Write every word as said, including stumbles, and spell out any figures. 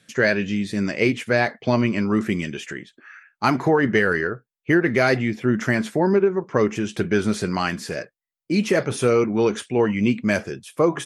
strategies in the H V A C, plumbing, and roofing industries. I'm Corey Barrier, here to guide you through transformative approaches to business and mindset. Each episode will explore unique methods, focused